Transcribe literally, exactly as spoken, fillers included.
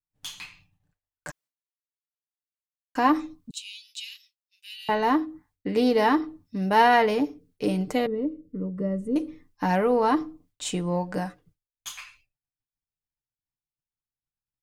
Ka, Jinja, Mbarara, Lira, Mbale, Entebbe, Lugazi, Arua, Kiboga.